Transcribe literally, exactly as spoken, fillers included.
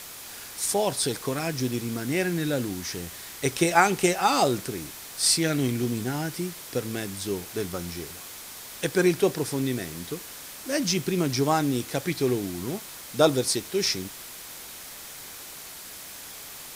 forza e il coraggio di rimanere nella luce e che anche altri siano illuminati per mezzo del Vangelo. E per il tuo approfondimento, leggi prima Giovanni capitolo uno, dal versetto cinque